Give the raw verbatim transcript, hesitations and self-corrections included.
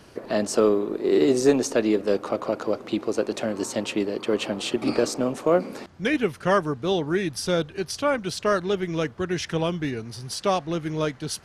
And so it is in the study of the Kwakwaka'wakw peoples at the turn of the century that Georgetown should be best known for. Native carver Bill Reed said it's time to start living like British Columbians and stop living like displaced